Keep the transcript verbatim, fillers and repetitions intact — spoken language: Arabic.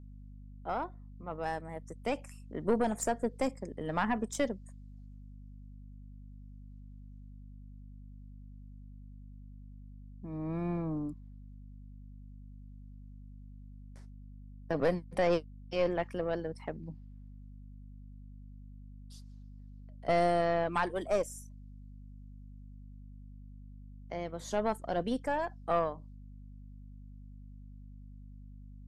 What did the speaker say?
اه، ما بقى ما هي بتتاكل، البوبة نفسها بتتاكل، اللي معاها بتشرب. مم. طب انت ايه إيه الاكل بقى اللي بتحبه؟ آه مع القلقاس. آه بشربها في ارابيكا. اه.